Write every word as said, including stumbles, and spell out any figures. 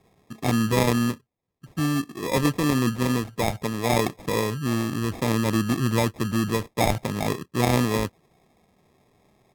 and then he, everything in the gym is black and white, so he was saying that he'd, he'd like to do just black and white line work.